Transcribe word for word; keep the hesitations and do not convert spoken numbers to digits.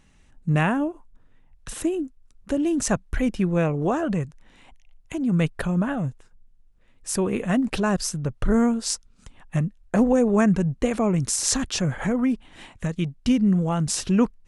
Now, think the links are pretty well welded, and you may come out. So he unclasped the pearls, and away went the devil in such a hurry that he didn't once look